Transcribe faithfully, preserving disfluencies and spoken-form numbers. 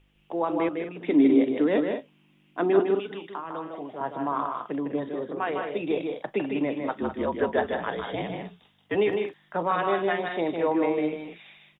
ကိုကမေးပြီးဖြစ်နေတဲ့အတွက်အမျိုးမျိုးဒီအားလုံးကိုစားကြမှာဘယ်လိုလဲဆိုတော့ကျမရဲ့သိတဲ့အသိလေးနဲ့ကျမပြောပြောပြပြပါတယ်ရှင်ဒီနေ့ကဘာနဲ့လိုင်းရှင်ပြောမယ်